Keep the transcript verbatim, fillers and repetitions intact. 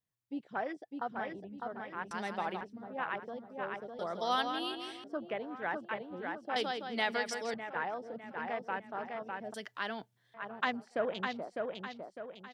Because, because of my eating disorder, my, my body, yeah, I feel like yeah, I feel like horrible on me. So getting dressed, getting dressed, so I, like, I never explored style. So I think I bad thought I was like, I don't, I don't, I'm so anxious. I'm so anxious. I'm so anxious.